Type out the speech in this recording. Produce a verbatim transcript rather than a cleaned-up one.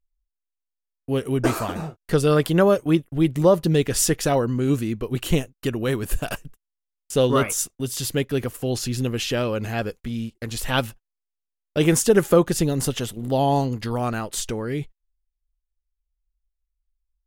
would would be fine. Because they're like, you know what, we we'd love to make a six hour movie, but we can't get away with that. So right. let's let's just make like a full season of a show and have it be and just have like instead of focusing on such a long drawn out story,